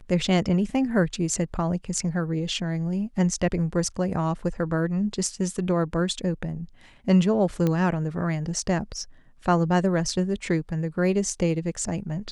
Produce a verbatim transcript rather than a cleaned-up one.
"There shan't anything hurt you," said Polly, kissing her reassuringly, and stepping briskly off with her burden just as the door burst open, and Joel flew out on the veranda steps, followed by the rest of the troop in the greatest state of excitement.